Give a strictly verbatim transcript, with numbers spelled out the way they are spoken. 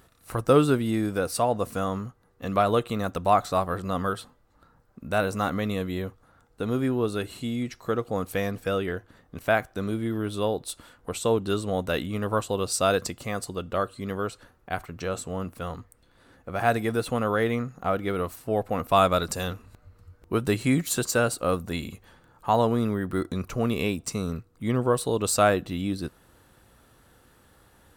For those of you that saw the film, and by looking at the box office numbers, that is not many of you, the movie was a huge critical and fan failure. In fact, the movie results were so dismal that Universal decided to cancel the Dark Universe after just one film. If I had to give this one a rating, I would give it a four point five out of ten. With the huge success of the Halloween reboot in twenty eighteen, Universal decided to use it